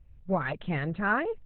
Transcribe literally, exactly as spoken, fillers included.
Why can't I?